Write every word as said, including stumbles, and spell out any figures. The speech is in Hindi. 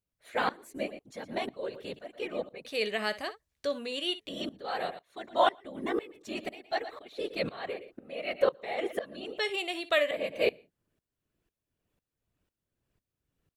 फ्रांस में जब मैं गोलकीपर के रूप में खेल रहा था तो मेरी टीम द्वारा फुटबॉल टूर्नामेंट जीतने पर खुशी के मारे मेरे तो पैर जमीन पर ही नहीं पड़ रहे थे।